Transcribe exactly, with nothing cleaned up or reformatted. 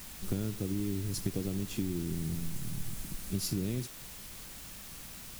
canto ali respeitosamente em silêncio.